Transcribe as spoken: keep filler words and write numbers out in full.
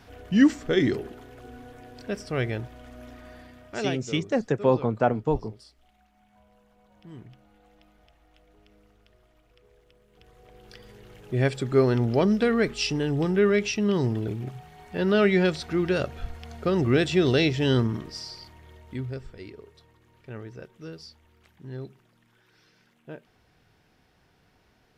You fail. Let's try again. I si like insistes, those. te those puedo contar un poco. Hmm. You have to go in one direction and one direction only. And now you have screwed up. Congratulations. You have failed. Can I reset this? Nope. Uh,